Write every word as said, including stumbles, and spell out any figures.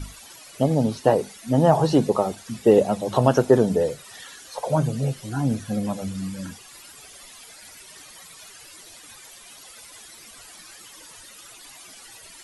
何々したい、何々欲しいとか言って、あの、止まっちゃってるんで、そこまで見えてないんですよね、まだね。